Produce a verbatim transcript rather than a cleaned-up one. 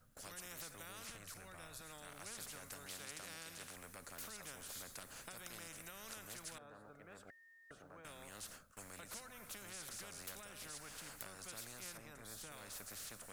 Many have bound and poured us in all wisdom, verse eight, and prudence, having made known unto us the mystery of his will, according to his good pleasure which he purposed in himself,